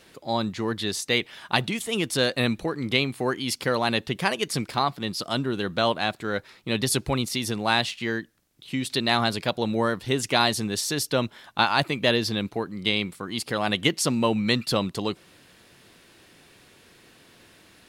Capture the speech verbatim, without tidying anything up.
on Georgia State. I do think it's a, an important game for East Carolina to kind of get some confidence under their belt after a you know disappointing season last year. Houston now has a couple of more of his guys in the system. I, I think that is an important game for East Carolina. Get some momentum to look